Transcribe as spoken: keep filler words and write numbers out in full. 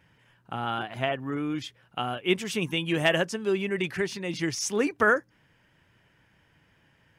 uh, had Rouge. Uh, interesting thing, you had Hudsonville Unity Christian as your sleeper.